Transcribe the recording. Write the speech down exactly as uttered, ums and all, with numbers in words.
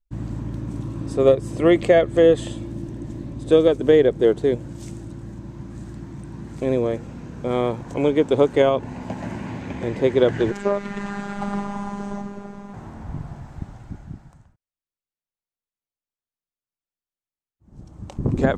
So that's three catfish. Still got the bait up there too. Anyway, uh, I'm gonna get the hook out and take it up to the truck. Cat